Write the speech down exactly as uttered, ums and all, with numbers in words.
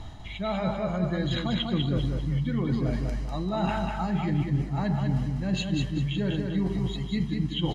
Шаҳа-фаҳада иазхашәҵозар, ижәдыруазааит, Аллаҳ ажәҩанқәеи, адгьыли, насгьы рҭыбжьара иуҟоу зегьы дынцәоуп.